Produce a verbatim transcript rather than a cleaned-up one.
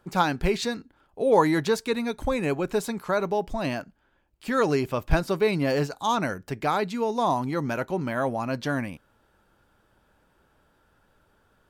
time patient, or you're just getting acquainted with this incredible plant, Curaleaf of Pennsylvania is honored to guide you along your medical marijuana journey.